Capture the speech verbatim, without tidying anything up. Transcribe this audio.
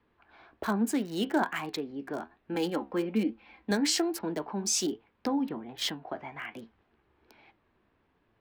棚子一个挨着一个，没有规律，能生存的空隙都有人生活在那里。